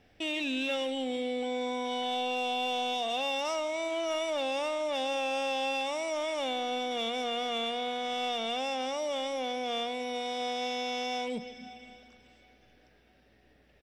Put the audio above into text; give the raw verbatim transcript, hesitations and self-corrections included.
إلا الله